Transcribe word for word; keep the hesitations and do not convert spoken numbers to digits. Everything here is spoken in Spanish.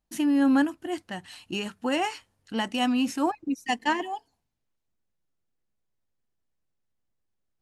si mi mamá nos presta. Y después la tía me dice, uy, me sacaron.